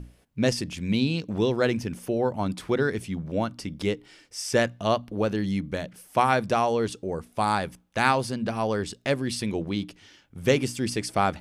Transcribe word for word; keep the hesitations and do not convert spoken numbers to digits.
Message me, Will Reddington four, on Twitter if you want to get set up, whether you bet five dollars or five thousand dollars every single week. Vegas three sixty-five